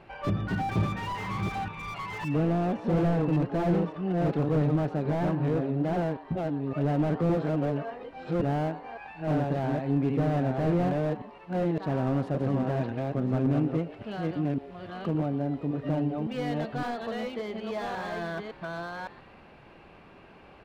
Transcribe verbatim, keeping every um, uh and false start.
Bola sola como calles, otro juez más acá, hola Marcos, sola, a nuestra invitada Natalia, ya la vamos a presentar formalmente. Claro. ¿Cómo andan? ¿Cómo están? Bien, acá con este día